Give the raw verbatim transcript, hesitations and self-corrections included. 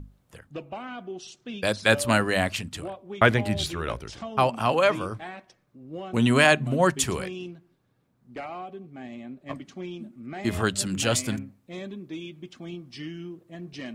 there. The Bible speaks. That, that's my reaction to it. I think he just threw it out there. How, however, when you add more to it, God and man, and between man you've heard some and Justin, and indeed between Jew and Gentile.